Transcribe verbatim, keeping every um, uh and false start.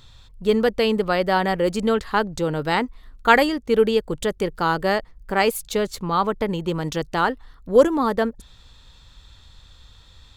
எண்பத்தைந்து வயதான ரெஜினோல்ட் ஹக் டோனோவான், கடையில் திருடிய குற்றத்திற்காக கிறைஸ்ட்சர்ச் மாவட்ட நீதிமன்றத்தால் ஒரு மாதம்